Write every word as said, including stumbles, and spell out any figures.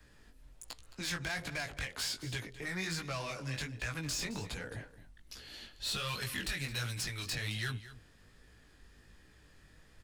These are back-to-back picks. You took Andy Isabella, and they took Devin Singletary. So if you're taking Devin Singletary, you're